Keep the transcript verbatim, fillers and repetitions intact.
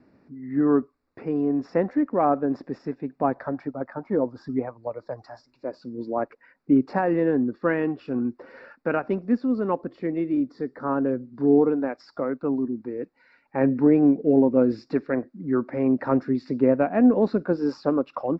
European-centric rather than specific by country by country. Obviously, we have a lot of fantastic festivals like the Italian and the French, and but I think this was an opportunity to kind of broaden that scope a little bit and bring all of those different European countries together, and also because there's so much content